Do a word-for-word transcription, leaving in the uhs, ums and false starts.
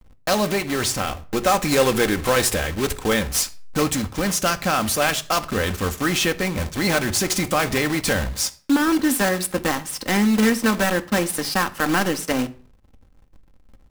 Elevate your style without the elevated price tag with Quince. Go to quince.com slash upgrade for free shipping and three hundred sixty-five day returns. Mom deserves the best, and there's no better place to shop for Mother's Day